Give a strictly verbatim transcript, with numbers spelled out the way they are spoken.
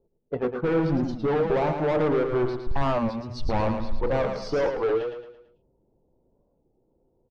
It occurs in still blackwater rivers, ponds, and swamps without siltwater.